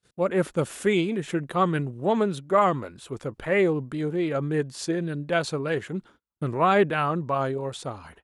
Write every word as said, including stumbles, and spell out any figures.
What if the fiend should come in woman's garments with a pale beauty amid sin and desolation, and lie down by your side?